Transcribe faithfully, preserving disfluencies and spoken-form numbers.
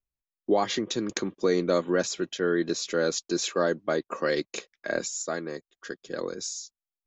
Washington complained of respiratory distress described by Craik as "Sine Trachealis".